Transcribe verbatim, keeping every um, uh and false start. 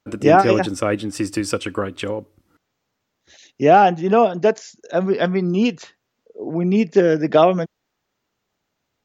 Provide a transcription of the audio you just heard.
that the yeah, intelligence yeah. agencies do such a great job. Yeah, and you know, and that's and we and we need we need the, the government